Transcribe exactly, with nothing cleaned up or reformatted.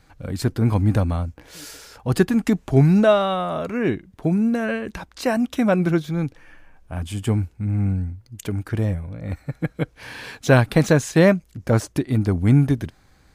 있었던 겁니다만 어쨌든 그 봄날을 봄날답지 않게 만들어주는 아주 좀, 음, 좀 그래요. 자, 캔사스의 Dust in the Wind